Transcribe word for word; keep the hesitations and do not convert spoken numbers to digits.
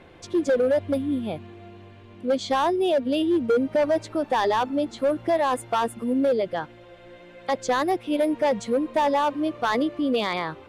की जरूरत नहीं है। विशाल ने अगले ही दिन कवच को तालाब में छोड़कर आसपास घूमने लगा। अचानक हिरण का झुंड तालाब में पानी पीने आया।